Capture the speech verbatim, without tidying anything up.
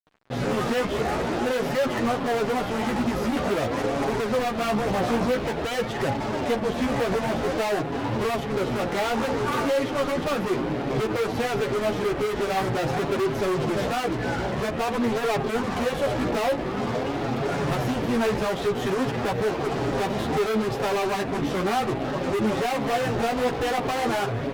trezentos nós para fazer uma cirurgia de vesícula, para fazer uma, uma, uma cirurgia ortopédica, que é possível fazer num hospital próximo da sua casa, e é isso que nós vamos fazer. O doutor César, que é o nosso diretor-geral da Secretaria de Saúde do Estado, já estava me relatando que esse hospital, assim que finalizar o centro cirúrgico, que está esperando instalar o ar-condicionado, ele já vai entrar no Opera Paraná.